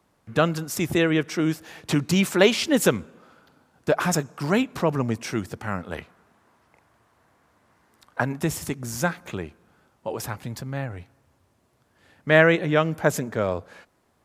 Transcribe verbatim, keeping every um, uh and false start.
redundancy theory of truth, to deflationism that has a great problem with truth, apparently. And this is exactly what was happening to Mary. Mary, a young peasant girl,